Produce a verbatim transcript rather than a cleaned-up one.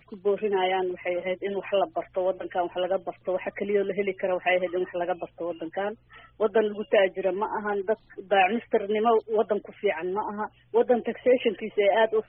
ku boorinayaan waxay ahayd in wax la barto wadankan wax laga barto waxa kaliya la heli karo waxay ahayd in wax laga barto wadankan wadan lagu taajira ma ahan dad baacmistarnimo wadan ku fiican ma aha wadan taxationkiisa aad u